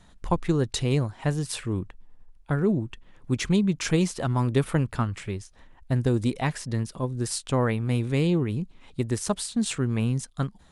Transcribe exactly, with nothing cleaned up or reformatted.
popular tale has its root, a root which may be traced among different countries, and though the accidents of the story may vary, yet the substance remains unaltered.